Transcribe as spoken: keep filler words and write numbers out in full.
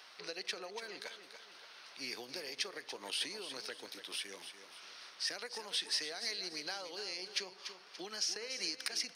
el derecho a la huelga, y es un derecho reconocido en nuestra Constitución. Se han, reconocido, se han eliminado, de hecho, una serie, casi